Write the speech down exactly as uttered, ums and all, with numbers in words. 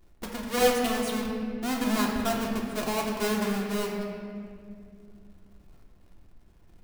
But the voice answered, "You did not covet it for all the gold in the world.